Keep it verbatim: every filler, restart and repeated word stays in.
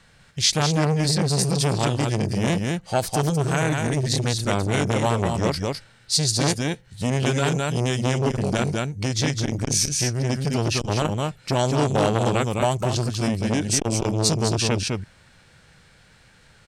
İşlemlerinizi hızlıca halledin diye haftanın her günü hizmet vermeye devam ediyor. Siz de yenilenen İ N G Mobil'den gece gündüz evindeki danışmana canlı bağlanarak bankacılıkla ilgili sorularınızı danışabilirsiniz.